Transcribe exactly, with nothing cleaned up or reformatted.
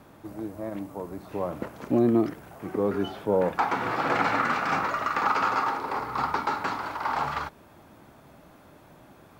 Use the hand for this one. Why not? Because it's for...